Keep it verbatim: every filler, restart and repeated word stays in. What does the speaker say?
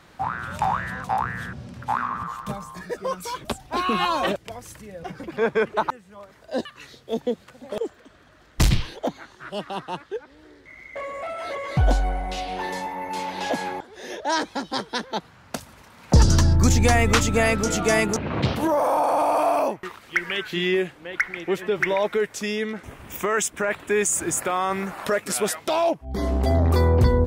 Ah! Bastien! Gucci gang, Gucci gang, Gucci gang. Bro! You're making, here making it with the vlogger team. First practice is done. Practice was dope!